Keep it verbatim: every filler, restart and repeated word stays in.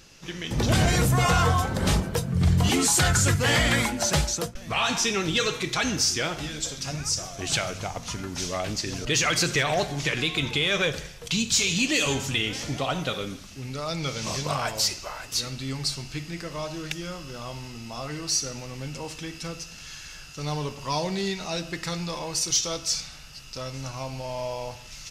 Wahnsinn, und hier wird getanzt, ja? Hier ist der Tanzsaal. Das ist ja der absolute Wahnsinn. Das ist also der Ort, wo der legendäre D J Hille auflegt, unter anderem. Unter anderem, oh, genau. Wahnsinn, Wahnsinn. Wir haben die Jungs vom Picknicker-Radio hier, wir haben Marius, der ein Monument aufgelegt hat. Dann haben wir der Brownie, ein Altbekannter aus der Stadt. Dann haben wir